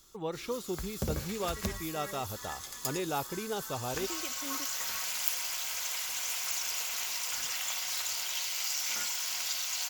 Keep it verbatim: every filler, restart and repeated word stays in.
વર્ષો સુધી સંધિવાથી પીડાતા હતા અને લાકડીના સહારે